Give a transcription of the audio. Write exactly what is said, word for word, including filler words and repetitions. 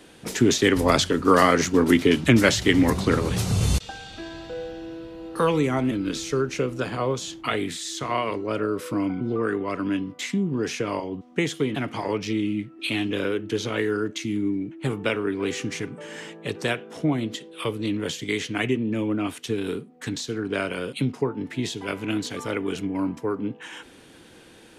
to a State of Alaska garage where we could investigate more clearly. Early on in the search of the house, I saw a letter from Lori Waterman to Rochelle, basically an apology and a desire to have a better relationship. At that point of the investigation, I didn't know enough to consider that an important piece of evidence. I thought it was more important